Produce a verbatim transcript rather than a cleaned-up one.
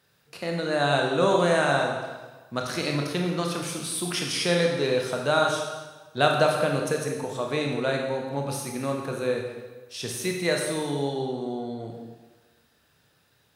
כן ריאל, לא ריאל, מתחיל, הם מתחילים לבנות שם סוג של שלד חדש, לאו דווקא נוצץ עם כוכבים, אולי כמו, כמו בסגנון כזה, שסיטי עשו